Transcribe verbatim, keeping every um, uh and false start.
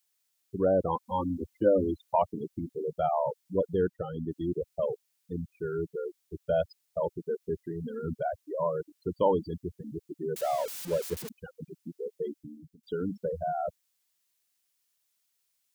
thread on, on the show is talking to people about what they're trying to do to help ensure the, the best health of their fishery in their own backyard. So it's always interesting just to hear about what different challenges people are facing, concerns they have.